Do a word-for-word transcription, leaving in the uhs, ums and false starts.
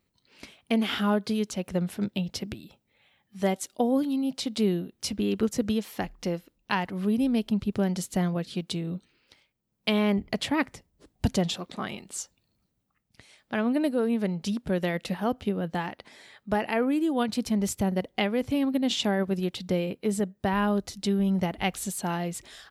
And how do you take them from A to B? That's all you need to do to be able to be effective at really making people understand what you do and attract potential clients. But I'm going to go even deeper there to help you with that. But I really want you to understand that everything I'm going to share with you today is about doing that exercise